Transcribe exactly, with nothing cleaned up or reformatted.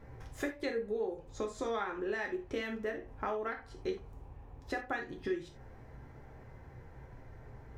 feccere goo so sowam laabi temedere hawrat e capanɗe joyi